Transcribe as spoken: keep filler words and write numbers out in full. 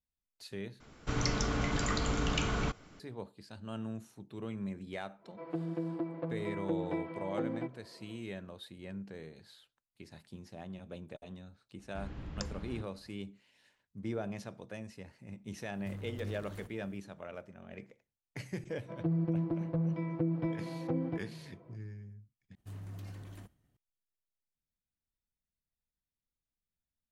Sí, sí, vos quizás no en un futuro inmediato, pero probablemente sí en los siguientes, quizás quince años, veinte años, quizás nuestros hijos sí vivan esa potencia y sean eh, ellos ya los que pidan visa para Latinoamérica.